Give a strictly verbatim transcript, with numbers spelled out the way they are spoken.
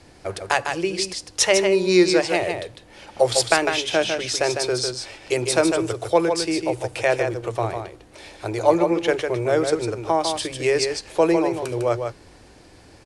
at least ten years ahead of Spanish tertiary centres in terms of the quality of the care that we provide. And the Honourable Gentleman knows that in the past two years, following on from the work